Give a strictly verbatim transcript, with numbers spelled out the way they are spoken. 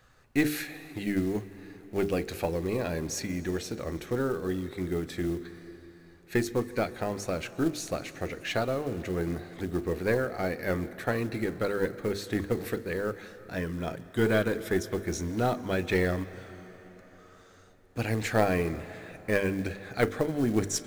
If you would like to follow me, I am C E Dorsett on Twitter, or you can go to facebook.com slash groups slash Project Shadow and join the group over there. I am trying to get better at posting over there. I am not good at it. Facebook is not my jam, but I'm trying. And I probably would